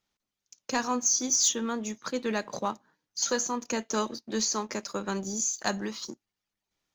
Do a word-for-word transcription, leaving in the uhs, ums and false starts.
quarante-six chemin du Pré de la Croix, soixante-quatorze, deux cent quatre-vingt-dix à Bluffy